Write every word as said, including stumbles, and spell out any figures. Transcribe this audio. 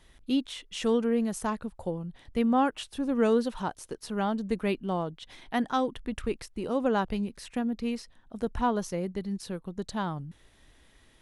Each shouldering a sack of corn, they marched through the rows of huts that surrounded the great lodge, and out betwixt the overlapping extremities of the palisade that encircled the town.